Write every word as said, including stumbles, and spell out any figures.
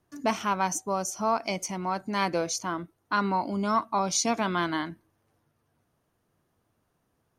به هوسبازها اعتماد نداشتم، اما اونا عاشق منن.